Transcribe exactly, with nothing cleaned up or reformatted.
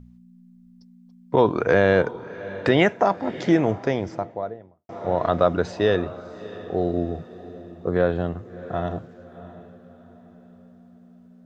Pô, é, tem etapa aqui, não tem, em Saquarema? Ou a W S L? Ou tô viajando? Ah,